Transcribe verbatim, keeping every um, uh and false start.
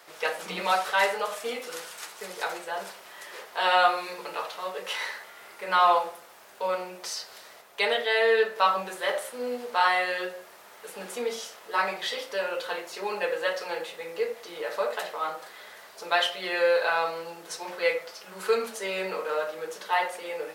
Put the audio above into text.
die ganzen D-Mark-Preise noch sieht. Das ist ziemlich amüsant ähm, und auch traurig. Genau. Und generell, warum besetzen? Weil es eine ziemlich lange Geschichte oder Tradition der Besetzungen in Tübingen gibt, die erfolgreich waren. Zum Beispiel ähm, das Wohnprojekt L U fünfzehn oder die Mütze dreizehn oder